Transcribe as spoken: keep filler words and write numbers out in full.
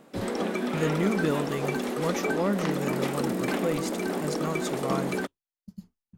The new building, much larger than the one it replaced, has not survived.